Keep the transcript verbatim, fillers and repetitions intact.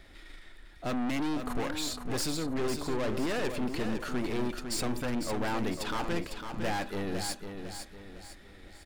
A mini course. This is a really cool idea if you can create something around a topic that is